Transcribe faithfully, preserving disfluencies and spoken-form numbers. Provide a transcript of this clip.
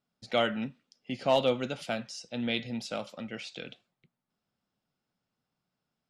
his garden, he called over the fence and made himself understood.